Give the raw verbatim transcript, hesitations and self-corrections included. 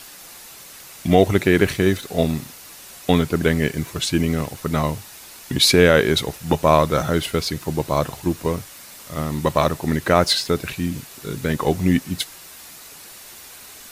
mogelijkheden geeft om onder te brengen in voorzieningen. Of het nou musea is of bepaalde huisvesting voor bepaalde groepen. Um, bepaalde communicatiestrategie. Daar ben ik ook nu iets